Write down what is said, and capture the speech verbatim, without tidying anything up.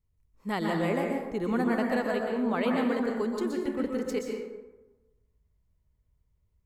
நல்ல வேளை, திருமணம் நடக்கிற வரைக்கும் மழை நம்மளுக்கு கொஞ்சம் விட்டு கொடுத்துருச்சு.